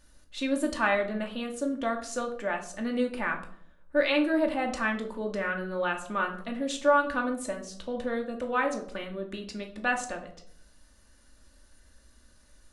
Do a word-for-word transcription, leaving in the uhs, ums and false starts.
She was attired in a handsome dark silk dress and a new cap. Her anger had had time to cool down in the last month, and her strong common sense told her that the wiser plan would be to make the best of it.